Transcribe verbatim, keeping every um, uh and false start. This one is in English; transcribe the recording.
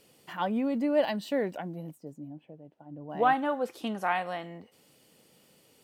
how you would do it. I'm sure, I mean, it's Disney. I'm sure they'd find a way. Well, I know with Kings Island,